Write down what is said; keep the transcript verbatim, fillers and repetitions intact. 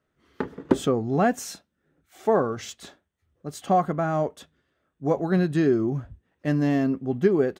So let's first, let's talk about what we're going to do, and then we'll do it